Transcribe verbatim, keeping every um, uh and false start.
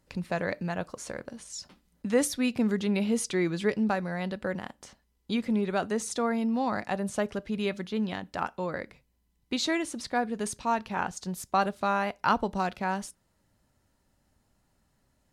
Confederate Medical Service. This Week in Virginia History was written by Miranda Burnett. You can read about this story and more at encyclopedia virginia dot org. Be sure to subscribe to this podcast on Spotify, Apple Podcasts,